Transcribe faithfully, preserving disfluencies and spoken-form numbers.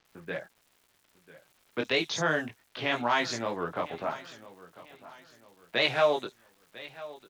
there. But they turned Cam Rising over a couple times. They held, they held